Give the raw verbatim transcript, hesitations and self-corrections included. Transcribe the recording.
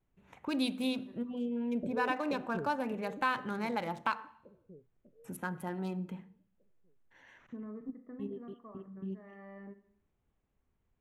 Quindi ti, mm, ti paragoni a qualcosa che in realtà non è la realtà, sostanzialmente. Sono perfettamente d'accordo, cioè